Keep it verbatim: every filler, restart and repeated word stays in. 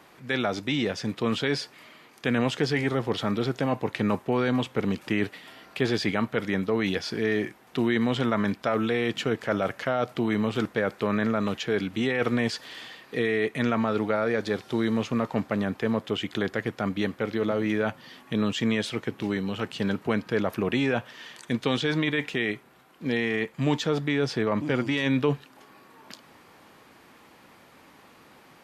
de las vías. Entonces tenemos que seguir reforzando ese tema porque no podemos permitir que se sigan perdiendo vías. Eh, tuvimos el lamentable hecho de Calarcá, tuvimos el peatón en la noche del viernes, eh, en la madrugada de ayer tuvimos un acompañante de motocicleta que también perdió la vida en un siniestro que tuvimos aquí en el puente de la Florida. Entonces mire que eh, muchas vidas se van perdiendo.